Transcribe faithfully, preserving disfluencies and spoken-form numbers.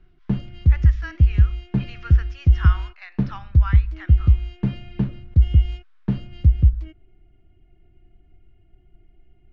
Paterson Hill, University Town and Tong Wai Temple.